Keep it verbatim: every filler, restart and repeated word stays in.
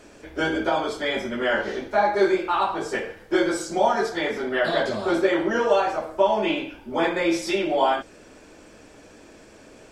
They're the dumbest fans in America. In fact, they're the opposite. They're the smartest fans in America because they realize a phony when they see one.